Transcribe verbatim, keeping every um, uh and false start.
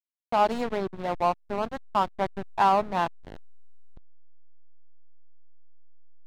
Saudi Arabia while still under contract with Al Nassr.